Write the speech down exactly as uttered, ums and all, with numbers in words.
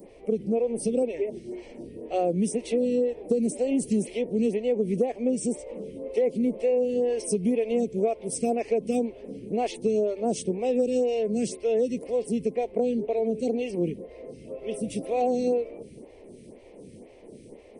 пред Народно събрание. А, мисля, че те не са истински, понеже ние го видяхме и с техните събирания, когато станаха там нашата, нашето МВР, нашата едиквост и така правим парламентарни избори. Мисля, че това